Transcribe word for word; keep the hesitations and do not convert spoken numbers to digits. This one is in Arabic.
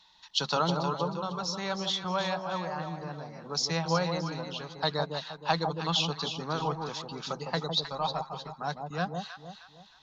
شطرنج او دومنة، بس هي مش هوايه قوي عندي انا يعني، بس هي هوايه جميله. انا شايف حاجه حاجه بتنشط الدماغ والتفكير، فدي حاجه بصراحه اتفق معاك فيها.